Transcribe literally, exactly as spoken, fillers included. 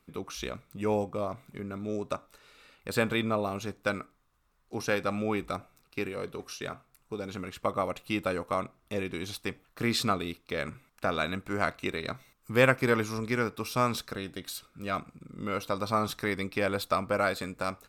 harjoituksia, joogaa ynnä muuta. Ja sen rinnalla on sitten useita muita kirjoituksia, kuten esimerkiksi Bhagavad Gita, joka on erityisesti Krishna-liikkeen tällainen pyhä kirja. Vedakirjallisuus on kirjoitettu sanskritiksi, ja myös tältä sanskritin kielestä on peräisin tämä